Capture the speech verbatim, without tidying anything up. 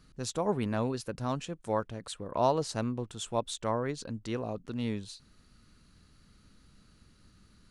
The store we know is the Township Vortex, where all assemble to swap stories and deal out the news.